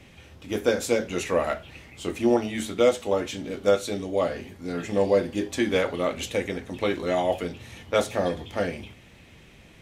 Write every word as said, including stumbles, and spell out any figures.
to get that set just right. So if you want to use the dust collection, that's in the way. There's no way to get to that without just taking it completely off, and that's kind of a pain.